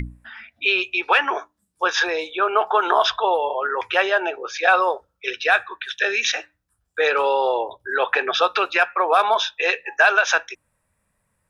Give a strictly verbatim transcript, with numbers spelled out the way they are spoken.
Y, y bueno, pues eh, yo no conozco lo que haya negociado el Yaco que usted dice, pero lo que nosotros ya probamos eh, da la satisfacción